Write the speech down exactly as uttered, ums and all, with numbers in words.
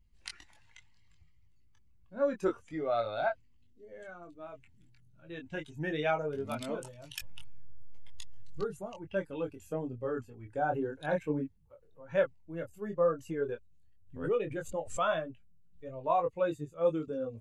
Well, we took a few out of that. Yeah, I, I didn't take as many out of it as I nope. could have. Bruce, why don't we take a look at some of the birds that we've got here? Actually, we have we have three birds here that you really just don't find in a lot of places other than